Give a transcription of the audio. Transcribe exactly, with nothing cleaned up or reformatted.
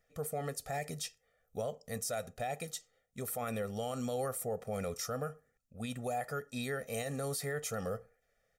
performance package? Well, inside the package, you'll find their Lawnmower four point oh trimmer, Weed Whacker ear and nose hair trimmer,